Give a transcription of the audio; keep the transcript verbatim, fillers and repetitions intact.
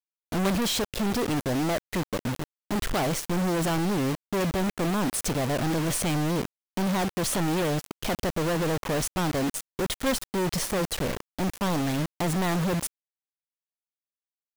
and when his ship came to England met frequently, and twice, when he was on leave, they had been for months together under the same roof, and had for some years kept up a regular correspondence, which first grew to slow trade, and finally, as manhood